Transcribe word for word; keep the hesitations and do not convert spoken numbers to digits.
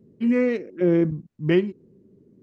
Yine, eee, bel